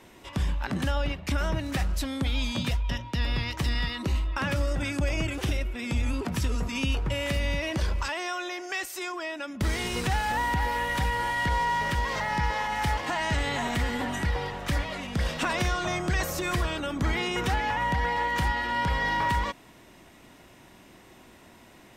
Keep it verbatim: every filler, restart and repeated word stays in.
I know you're coming back to me, and I will be waiting here for you till the end. I only miss you when I'm breathing. I only miss you when I'm breathing.